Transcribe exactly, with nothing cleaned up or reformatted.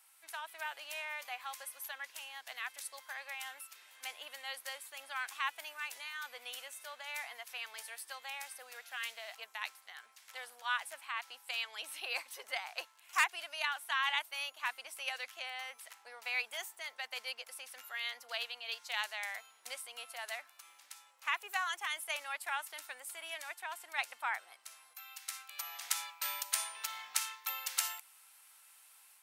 All throughout the year, they help us with summer camp and after-school programs. And even though those things aren't happening right now, the need is still there and the families are still there, so we were trying to give back to them. There's lots of happy families here today. Happy to be outside, I think, happy to see other kids. We were very distant, but they did get to see some friends waving at each other, missing each other. Happy Valentine's Day, North Charleston, from the City of North Charleston Rec Department.